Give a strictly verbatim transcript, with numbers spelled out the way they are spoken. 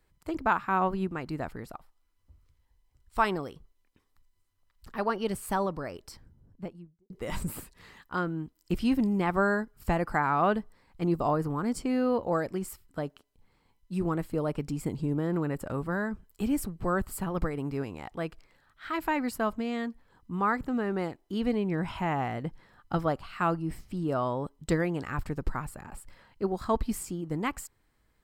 think about how you might do that for yourself. Finally, I want you to celebrate that you did this. Um, if you've never fed a crowd and you've always wanted to, or at least like you want to feel like a decent human when it's over, it is worth celebrating doing it. Like, high five yourself, man. Mark the moment, even in your head, of like how you feel during and after the process. It will help you see the next